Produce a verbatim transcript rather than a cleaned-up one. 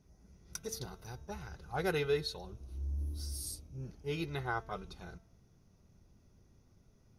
It's not that bad. I got a solid eight and a half out of ten.